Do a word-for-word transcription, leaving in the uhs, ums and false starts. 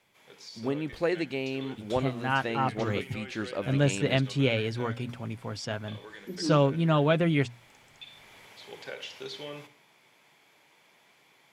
When you play the game, you one of the things, one of the features of the game unless the M T A is working twenty-four seven. So, you know, whether you're... So we'll attach this one.